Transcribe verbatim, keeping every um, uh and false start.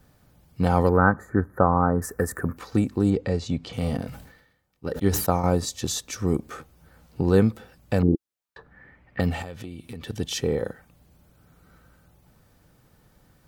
Now relax your thighs as completely as you can. Let your thighs just droop, limp and light and heavy into the chair.